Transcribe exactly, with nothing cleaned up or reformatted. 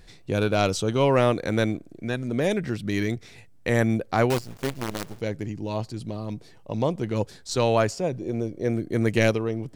yada yada. So I go around, and then and then in the manager's meeting, and I wasn't thinking about the fact that he lost his mom a month ago. So I said in the in the, in the gathering with